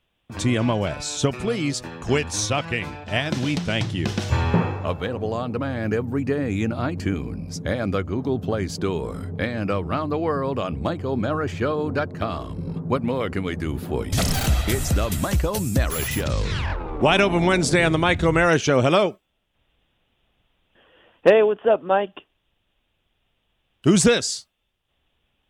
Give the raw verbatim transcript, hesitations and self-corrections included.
T M O S. So please quit sucking, and we thank you. Available on demand every day in iTunes and the Google Play Store, and around the world on Mike O'Mara Show dot com. What more can we do for you? It's the Mike O'Mara Show. Wide Open Wednesday on the Mike O'Mara Show. Hello. Hey, what's up, Mike? Who's this?